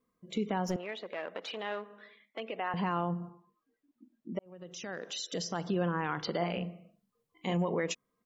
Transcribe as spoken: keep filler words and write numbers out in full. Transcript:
two thousand years ago. But, you know, think about how they were the church, just like you and I are today, and what we're